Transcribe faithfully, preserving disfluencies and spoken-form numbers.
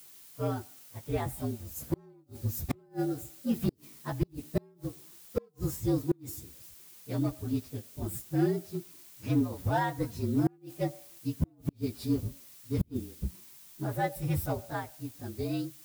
com a criação dos fundos, dos planos, enfim, habilitando todos os seus municípios. É uma política constante, renovada, dinâmica e com um objetivo definido. Mas há de se ressaltar aqui também